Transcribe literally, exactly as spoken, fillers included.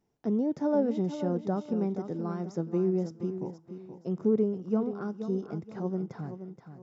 A new television show documented the lives of various people, including Yong Ah Kee and Kelvin Tan.